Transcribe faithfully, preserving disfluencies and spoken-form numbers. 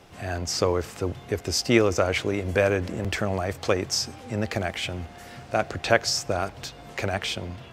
And so if the, if the steel is actually embedded in internal knife plates in the connection, that protects that connection